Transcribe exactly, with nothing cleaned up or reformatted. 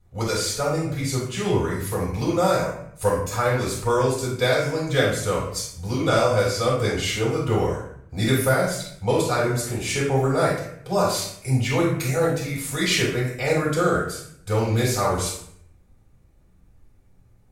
with a stunning piece of jewelry from Blue Nile. From timeless pearls to dazzling gemstones, Blue Nile has something she'll adore. Need it fast? Most items can ship overnight. Plus, enjoy guaranteed free shipping and returns. Don't miss our